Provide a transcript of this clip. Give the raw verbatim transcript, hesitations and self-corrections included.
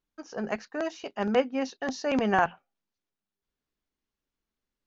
Moarns in ekskurzje en middeis in seminar.